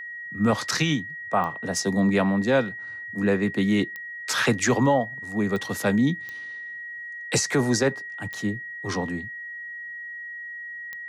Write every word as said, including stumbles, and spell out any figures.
meurtri par la Seconde Guerre mondiale. Vous l'avez payé très durement, vous et votre famille. Est-ce que vous êtes inquiet aujourd'hui ?